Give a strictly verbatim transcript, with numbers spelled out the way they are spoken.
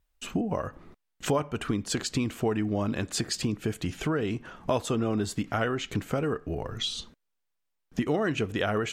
War, fought between sixteen forty-one and sixteen fifty-three, also known as the Irish Confederate Wars. The origin of the Irish